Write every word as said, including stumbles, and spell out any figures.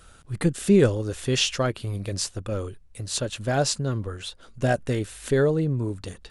We could feel the fish striking against the boat in such vast numbers that they fairly moved it.